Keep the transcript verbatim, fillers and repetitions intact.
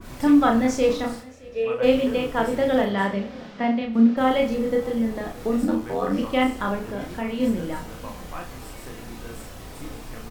അർത്ഥം വന്ന ശേഷം ജയദേവിൻ്റെ കവിതകളല്ലാതെ തൻ്റെ മുൻകാല ജീവിതത്തിൽ നിന്ന് ഒന്നും ഓർമ്മിക്കാൻ അവൾക്ക് കഴിയുന്നില്ല.